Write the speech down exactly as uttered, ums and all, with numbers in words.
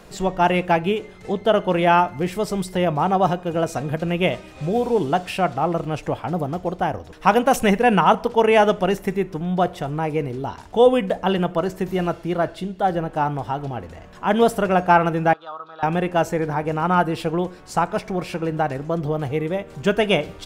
ಕಾರ್ಯಕ್ಕಾಗಿ ಉತ್ತರ ಕೊರಿಯಾ ವಿಶ್ವಸಂಸ್ಥೆಯ ಮಾನವ ಹಕ್ಕುಗಳ ಸಂಘಟನೆಗೆ ಮೂರು ಲಕ್ಷ ಡಾಲರ್ನಷ್ಟು ಹಣವನ್ನು ಕೊಡ್ತಾ ಇರೋದು. ಹಾಗಂತ ಸ್ನೇಹಿತರೆ, ನಾರ್ತ್ ಕೊರಿಯಾದ ಪರಿಸ್ಥಿತಿ ತುಂಬಾ ಚೆನ್ನಾಗೇನಿಲ್ಲ. ಕೋವಿಡ್ ಅಲ್ಲಿನ ಪರಿಸ್ಥಿತಿಯನ್ನ ತೀರಾ ಚಿಂತಾಜನಕ ಅನ್ನೋ ಹಾಗೆ ಮಾಡಿದೆ. ಅಣ್ವಸ್ತ್ರಗಳ ಕಾರಣದಿಂದಾಗಿ ಅವರ ಮೇಲೆ ಅಮೆರಿಕ ಸೇರಿದ ಹಾಗೆ ನಾನಾ ದೇಶಗಳು ಸಾಕಷ್ಟು ವರ್ಷಗಳಿಂದ ನಿರ್ಬಂಧವನ್ನು ಹೇರಿವೆ. ಜೊತೆಗೆ